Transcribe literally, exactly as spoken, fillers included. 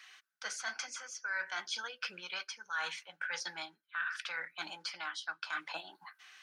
The sentences were eventually commuted to life imprisonment after an international campaign.